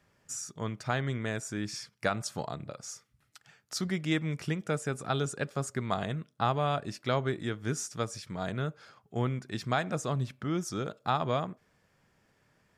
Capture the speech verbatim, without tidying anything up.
und timingmäßig ganz woanders. Zugegeben klingt das jetzt alles etwas gemein, aber ich glaube, ihr wisst, was ich meine. Und ich meine das auch nicht böse, aber